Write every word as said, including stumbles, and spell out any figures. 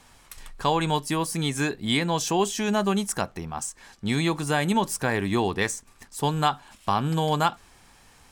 香りも強すぎず、家の消臭などに使っています。入浴剤にも使えるようです。そんな万能な